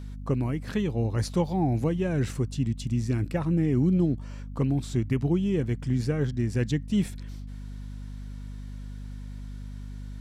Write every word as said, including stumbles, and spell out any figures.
Comment écrire au restaurant, en voyage? Faut-il utiliser un carnet ou non? Comment se débrouiller avec l'usage des adjectifs?